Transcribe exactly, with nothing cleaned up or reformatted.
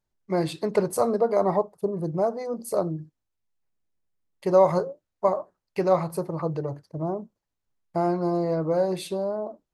ماشي، انت اللي تسألني بقى، انا احط فيلم في دماغي وانت تسألني. كده واحد وا- كده واحد صفر لحد دلوقتي، تمام. انا يا باشا